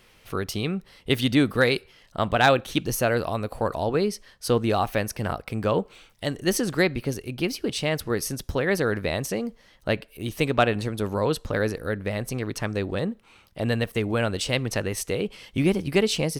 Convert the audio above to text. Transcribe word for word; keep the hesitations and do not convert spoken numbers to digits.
for a team. If you do, great. Um, but I would keep the setters on the court always so the offense can can go. And this is great because it gives you a chance where, since players are advancing, like you think about it in terms of rows, players are advancing every time they win. And then if they win on the champion side, they stay. You get you get a chance to